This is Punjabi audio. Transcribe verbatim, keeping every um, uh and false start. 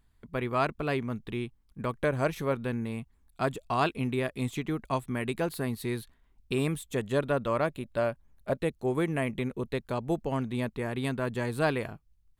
ਪਰਿਵਾਰ ਭਲਾਈ ਮੰਤਰੀ ਡਾਕਟਰ ਹਰਸ਼ ਵਰਧਨ ਨੇ ਅੱਜ all India institute of medical sciences AIIMS, Jhajjar ਦਾ ਦੌਰਾ ਕੀਤਾ ਅਤੇ ਕੋਵਿਡ ਉੱਨੀ ਉੱਤੇ ਕਾਬੂ ਪਾਉਣ ਦੀਆਂ ਤਿਆਰੀਆਂ ਦਾ ਜਾਇਜ਼ਾ ਲਿਆ।